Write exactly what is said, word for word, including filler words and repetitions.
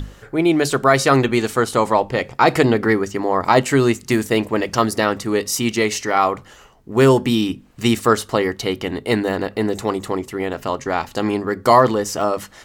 We need Mister Bryce Young to be the first overall pick. I couldn't agree with you more. I truly do think when it comes down to it, C J Stroud will be the first player taken in the in the twenty twenty-three N F L draft. I mean, regardless of